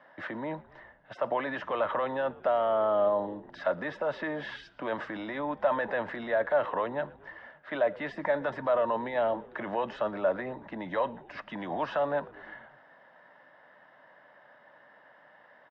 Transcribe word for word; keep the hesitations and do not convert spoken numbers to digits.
Η φημή στα πολύ δύσκολα χρόνια τα... της αντίστασης, του εμφυλίου, τα μεταεμφυλιακά χρόνια. Φυλακίστηκαν, ήταν στην παρανομία, κρυβόντουσαν δηλαδή, κυνηγιόντουσαν, τους κυνηγούσανε.